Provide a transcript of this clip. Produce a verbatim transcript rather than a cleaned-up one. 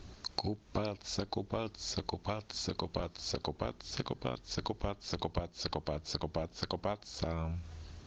Купаться, купаться, купаться, купаться, купаться, купаться, купаться, купаться, купаться, купаться, купаться.